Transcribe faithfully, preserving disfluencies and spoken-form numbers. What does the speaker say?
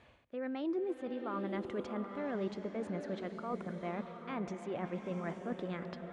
They remained in the city long enough to attend thoroughly to the business which had called them there, and to see everything worth looking at.